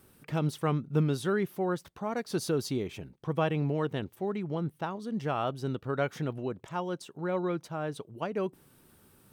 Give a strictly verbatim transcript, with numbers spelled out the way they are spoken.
comes from the Missouri Forest Products Association, providing more than forty-one thousand jobs in the production of wood pallets, railroad ties, white oak